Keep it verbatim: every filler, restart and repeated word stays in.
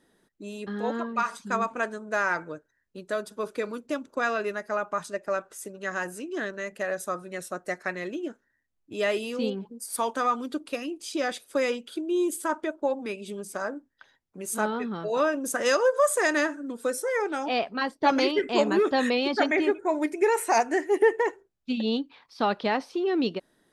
e pouca Ah, parte ficava sim. para dentro da água. Então, tipo, eu fiquei muito tempo com ela ali naquela parte daquela piscininha rasinha, né? Que era só, vinha só até a canelinha. E aí o Sim. sol tava muito quente, e acho que foi aí que me sapecou mesmo, sabe? Me Aham. sapecou, me sa- eu e você, né? Não foi só eu, não. É, mas Também também, é, ficou, mu- mas também a também gente ficou muito engraçada. sim, só que é assim, amiga.